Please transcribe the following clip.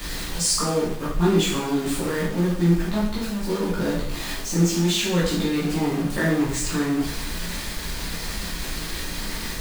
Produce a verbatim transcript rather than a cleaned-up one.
A scold or punish Roland for it would have been productive of little good, since he was sure to do it again the very next time.